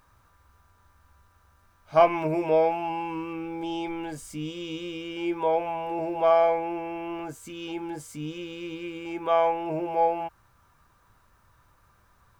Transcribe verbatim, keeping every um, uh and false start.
Hum hum mim si mom humang sim si mang humong